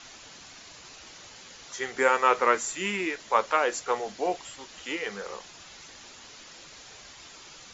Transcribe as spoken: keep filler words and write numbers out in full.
Чемпионат России по тайскому боксу Кемерово.